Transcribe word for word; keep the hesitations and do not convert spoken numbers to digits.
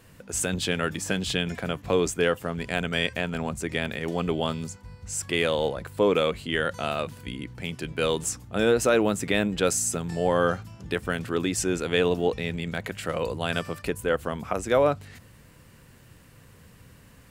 ascension or descension kind of pose there from the anime, and then once again a one-to-one scale like photo here of the painted builds. On the other side, once again, just some more different releases available in the Mechatro lineup of kits there from Hasegawa.